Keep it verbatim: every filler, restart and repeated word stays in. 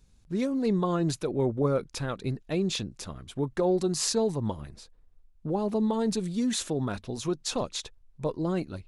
The only mines that were worked out in ancient times were gold and silver mines, while the mines of useful metals were touched, but lightly.